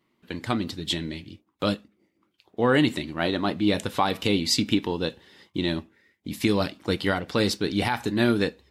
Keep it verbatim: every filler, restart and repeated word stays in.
been coming to the gym maybe, but, or anything, right? It might be at the five K, you see people that, you know, you feel like, like you're out of place, but you have to know that